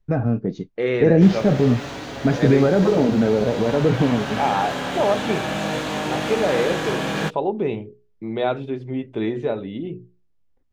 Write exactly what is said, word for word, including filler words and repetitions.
na Ranked. Era Era Instaban. Mas era também eu era isso. bronze, né? Eu era, eu era bronze. Ah, não, assim, naquela época, você falou bem, em meados de dois mil e treze ali.